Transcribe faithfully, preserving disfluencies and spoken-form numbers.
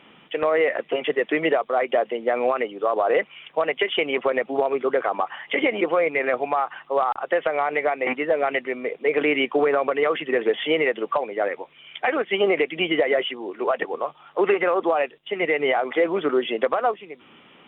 ကျွန်တော်ရဲ့အသင်းဖြစ်တဲ့သွေးမြစ်တာပရိုက်တာတင်ရန်ကုန်ကနေယူသွားပါတယ်ဟိုကနေချက်ချင်းဒီအဖွဲ့နဲ့ပူးပေါင်းပြီးလုပ်တဲ့ခါမှာချက်ချင်းဒီအဖွဲ့နဲ့လည်းဟိုမှာဟိုအသက်ဆယ်ငါးနှစ်ကနေ၄၅နှစ်တွင်မိန်းကလေးတွေကိုယ်ဝန်ဆောင်ဘယ်နှယောက်ရှိတယ်ဆိုတော့စီးရင်နေတဲ့သူတို့ကောက်နေကြတယ်ပေါ့အဲ့လိုစီးရင်နေတဲ့တိတိကျကျရရှိဖို့လိုအပ်တယ်ပေါ့နော်အခုတည်းကျွန်တော်တို့သွားတဲ့ရှင်းနေတဲ့နေရာအခုကျဲကူးဆိုလို့ရှိရင်တပတ်လောက်ရှိနေ